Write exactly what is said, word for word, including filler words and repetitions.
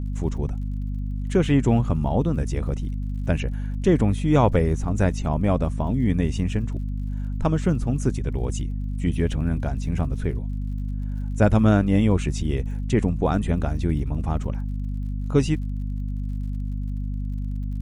付出的。这是一种很矛盾的结合体，但是这种需要被藏在巧妙的防御内心深处，他们顺从自己的逻辑，拒绝承认感情上的脆弱。在他们年幼时期，这种不安全感就已萌发出来，可惜